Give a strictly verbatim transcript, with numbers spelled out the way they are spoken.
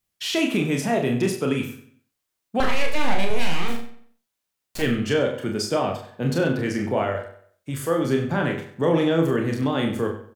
shaking his head in disbelief. "What are you doing here?" Tim jerked with a start and turned to his inquirer. He froze in panic, rolling over in his mind for a